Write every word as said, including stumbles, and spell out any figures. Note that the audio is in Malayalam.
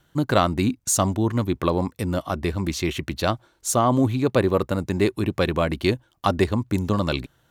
ക്രാന്തി, സമ്പൂർണ്ണ വിപ്ലവം എന്ന് അദ്ദേഹം വിശേഷിപ്പിച്ച സാമൂഹിക പരിവർത്തനത്തിന്റെ ഒരു പരിപാടിക്ക് അദ്ദേഹം പിന്തുണ നൽകി.